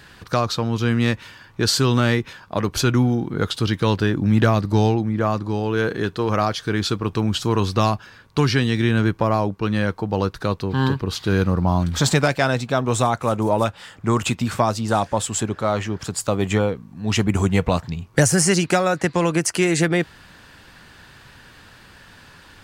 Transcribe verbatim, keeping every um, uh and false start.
Tkák samozřejmě je silnej a dopředu, jak jsi to říkal ty, umí dát gól, umí dát gól, je, je to hráč, který se pro to mužstvo rozdá. To, že někdy nevypadá úplně jako baletka, to, hmm. to prostě je normální. Přesně tak, já neříkám do základu, ale do určitých fází zápasu si dokážu představit, že může být hodně platný. Já jsem si říkal typologicky, že mi